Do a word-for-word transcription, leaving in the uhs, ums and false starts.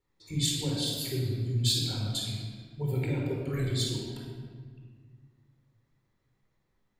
east-west through the municipality with a gap at Bredasdorp.